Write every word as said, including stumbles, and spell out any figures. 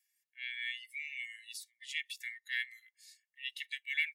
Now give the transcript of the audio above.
Euh, ils vont, euh, ils sont obligés, putain, quand même, euh, l'équipe de Bologne